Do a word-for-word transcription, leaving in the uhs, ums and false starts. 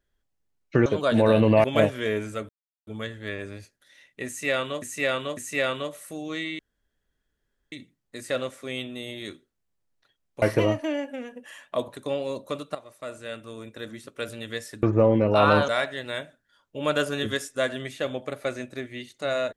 Eu não gosto de Morando neve. na. Algumas vezes, algumas vezes. Esse ano, esse ano, esse ano eu fui. Esse ano eu fui em. Parque lá. Algo que com- quando eu tava fazendo entrevista para as universidades, Fusão, né, lá, lá. né? Uma das universidades me chamou para fazer entrevista